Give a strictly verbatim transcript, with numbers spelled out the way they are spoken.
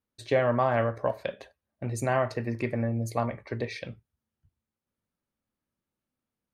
Is Jeremiah a prophet, and his narrative is given in Islamic tradition?